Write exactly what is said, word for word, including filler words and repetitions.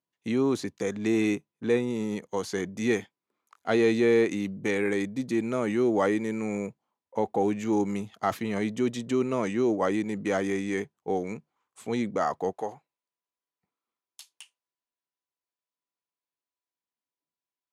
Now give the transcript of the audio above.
yóò sì tẹ̀lé lẹ́yìn ọ̀sẹ̀ díẹ̀. Ayẹyẹ ìbẹ̀rẹ̀ ìdíje náà yóò wáyé nínú ọkọ̀ ojú omi. Àfihàn ijó jíjó náà yóò wáyé níbi ayẹyẹ ọ̀hún fún ìgbà àkọ́kọ́.